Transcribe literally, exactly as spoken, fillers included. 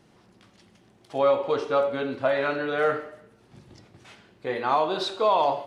Foil pushed up good and tight under there. Okay, now this skull,